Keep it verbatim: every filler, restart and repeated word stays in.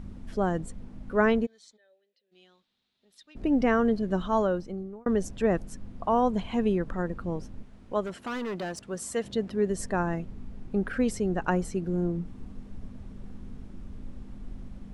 floods, grinding the snow into meal, and sweeping down into the hollows in enormous drifts all the heavier particles, while the finer dust was sifted through the sky, increasing the icy gloom.